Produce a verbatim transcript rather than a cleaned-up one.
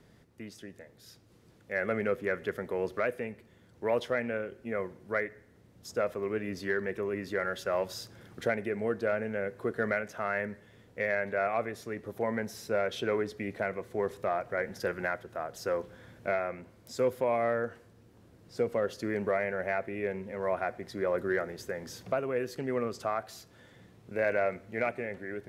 these three things. And let me know if you have different goals, but I think we're all trying to, you know, write stuff a little bit easier, make it a little easier on ourselves. We're trying to get more done in a quicker amount of time. And uh, obviously performance uh, should always be kind of a fourth thought, right, instead of an afterthought. So, um, so far, so far Stewie and Brian are happy, and, and we're all happy because we all agree on these things. By the way, this is going to be one of those talks that um, you're not going to agree with